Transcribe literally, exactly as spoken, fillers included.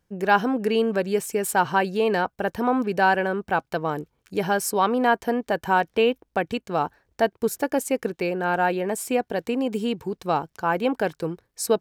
Graham green वर्यस्य साहाय्येन प्रथमं विदारणं प्राप्तवान्, यः स्वामिनाथन् तथा टेट् पठित्वा तत्पुस्तकस्य कृते नारायणस्य प्रतिनिधिः भूत्वा कार्यं कर्तुं स्व